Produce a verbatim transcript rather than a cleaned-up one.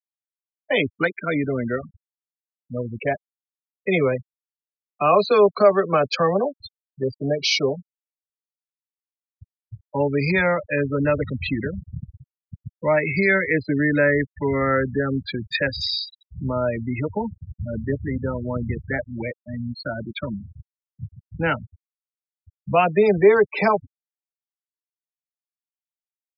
Hey, Flake, how you doing, girl? That was the cat. Anyway, I also covered my terminals just to make sure. Over here is another computer. Right here is the relay for them to test my vehicle. I definitely don't want to get that wet inside the terminal. Now, by being very careful